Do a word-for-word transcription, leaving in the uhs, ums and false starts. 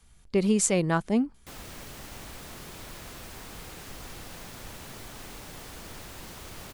Did he say nothing?